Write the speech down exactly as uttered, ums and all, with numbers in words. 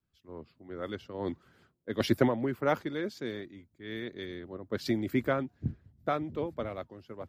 Los humedales son ecosistemas muy frágiles eh, y que, eh, bueno, pues significan tanto para la conservación